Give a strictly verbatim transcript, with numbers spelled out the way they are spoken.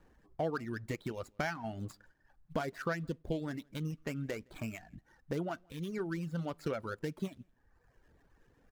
already ridiculous bounds by trying to pull in anything they can. They want any reason whatsoever. If they can't